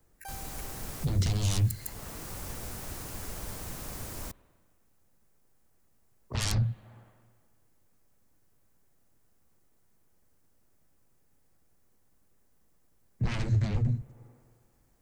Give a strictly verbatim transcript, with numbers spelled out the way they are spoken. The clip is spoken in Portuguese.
Entendi. Uhum.